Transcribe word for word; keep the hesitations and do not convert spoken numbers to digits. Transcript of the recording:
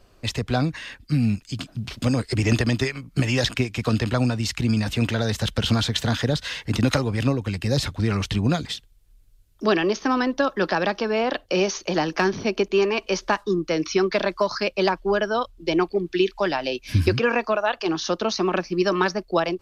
este plan y, bueno, evidentemente medidas que, que contemplan una discriminación clara de estas personas extranjeras, entiendo que al gobierno lo que le queda es acudir a los tribunales. Bueno, en este momento lo que habrá que ver es el alcance que tiene esta intención que recoge el acuerdo de no cumplir con la ley. Uh-huh. Yo quiero recordar que nosotros hemos recibido más de cuarenta